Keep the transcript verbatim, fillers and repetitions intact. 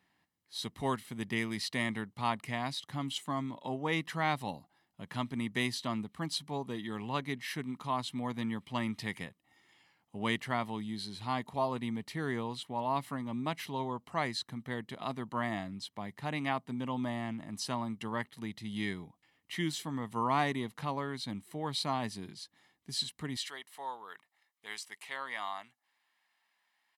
Support for the Daily Standard podcast comes from Away Travel, a company based on the principle that your luggage shouldn't cost more than your plane ticket. Away Travel uses high-quality materials while offering a much lower price compared to other brands by cutting out the middleman and selling directly to you. Choose from a variety of colors and four sizes. This is pretty straightforward. There's the carry-on,